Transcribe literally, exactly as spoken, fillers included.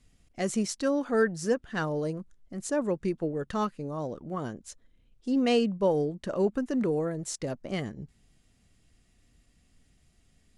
As he still heard Zip howling, and several people were talking all at once, he made bold to open the door and step in.